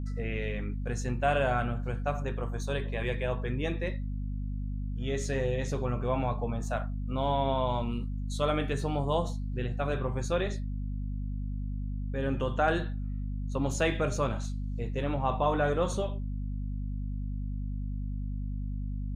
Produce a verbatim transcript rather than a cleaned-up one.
eh, presentar a nuestro staff de profesores que había quedado pendiente, y es eh, eso con lo que vamos a comenzar. No solamente somos dos del staff de profesores, pero en total somos seis personas. Eh, tenemos a Paula Grosso,